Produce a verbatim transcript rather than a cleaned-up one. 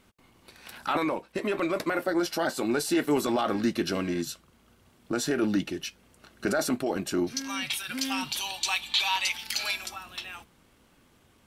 I don't know. Hit me up. And matter of fact, let's try some. Let's see if it was a lot of leakage on these. Let's hear the leakage, because that's important too.